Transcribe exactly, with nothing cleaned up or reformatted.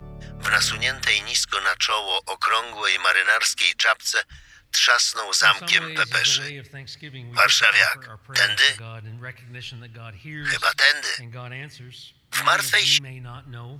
W nasuniętej nisko na czoło okrągłej marynarskiej czapce trzasnął zamkiem pepeszy. Warszawiak, tędy? Chyba tędy. W martwej